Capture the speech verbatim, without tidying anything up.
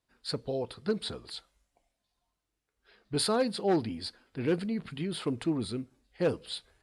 support themselves. Besides all these, the revenue produced from tourism helps